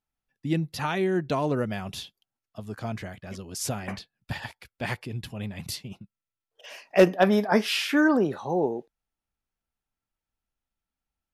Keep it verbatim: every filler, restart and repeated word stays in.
the entire dollar amount of the contract as it was signed back back in twenty nineteen. And I mean, I surely hope